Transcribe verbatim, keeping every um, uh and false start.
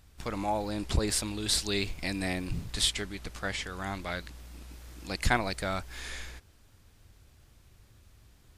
put them all in, place them loosely, and then distribute the pressure around by, like, kind of like a